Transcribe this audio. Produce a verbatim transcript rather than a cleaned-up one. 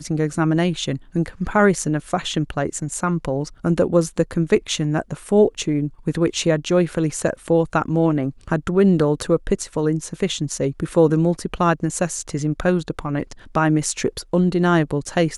examination and comparison of fashion plates and samples, and that was the conviction that the fortune with which she had joyfully set forth that morning had dwindled to a pitiful insufficiency before the multiplied necessities imposed upon it by Miss Tripp's undeniable taste